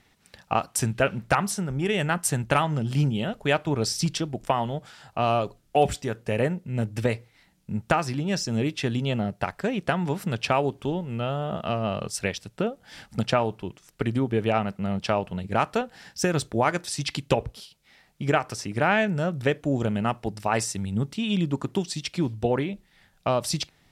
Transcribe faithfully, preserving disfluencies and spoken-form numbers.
А, центра... Там се намира една централна линия, която разсича буквално а, общия терен на две. Тази линия се нарича линия на атака и там в началото на а, срещата, в началото, преди обявяването на началото на играта, се разполагат всички топки. Играта се играе на две полувремена по двайсет минути или докато всички отбори, а, всички